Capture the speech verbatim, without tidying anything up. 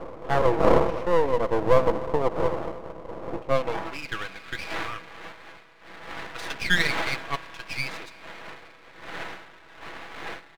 how a well-sharing of a Roman corporal became a leader in the Christian army. A centurion came up to Jesus